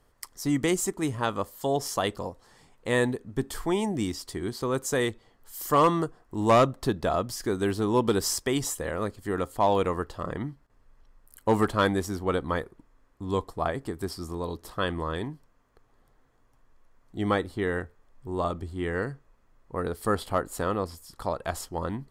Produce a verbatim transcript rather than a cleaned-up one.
So you basically have a full cycle. And between these two, so let's say from lub to dubs, because there's a little bit of space there, like if you were to follow it over time, over time this is what it might look like if this was a little timeline. You might hear lub here, or the first heart sound, I'll just call it S one.